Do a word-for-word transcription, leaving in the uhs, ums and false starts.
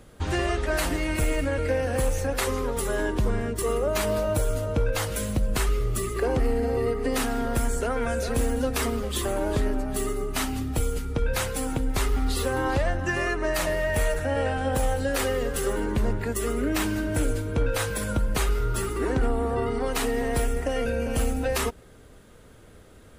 कभी न कह सकूं मैं तुमको, कहे बिना समझ लो तुम शायद, शायद मेरे ख्याल में तुम एक दिन मिलो मुझे कहीं पे।